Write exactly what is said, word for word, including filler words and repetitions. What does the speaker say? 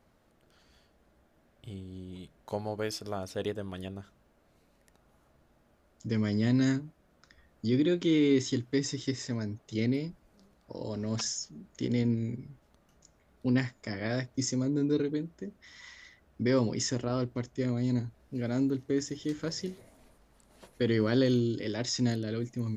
¿Y cómo ves la serie de mañana? De mañana, yo creo que si el P S G se mantiene o no s- tienen unas cagadas que se mandan de repente, veo muy cerrado el partido de mañana, ganando el P S G fácil, pero igual el, el Arsenal a los últimos